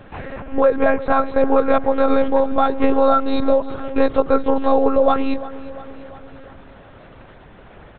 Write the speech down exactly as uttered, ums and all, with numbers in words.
Vuelve a alzarse, vuelve a ponerle bomba. Llegó Danilo, le toca el turno a Ulo Bajito.